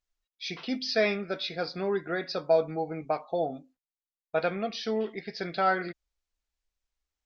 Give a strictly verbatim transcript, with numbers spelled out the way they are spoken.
She keeps saying that she has no regrets about moving back home, but I'm not sure if it's entirely